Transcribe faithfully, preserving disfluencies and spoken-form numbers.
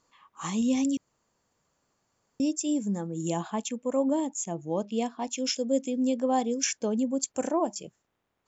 А я не позитивном, я хочу поругаться, вот я хочу, чтобы ты мне говорил что-нибудь против.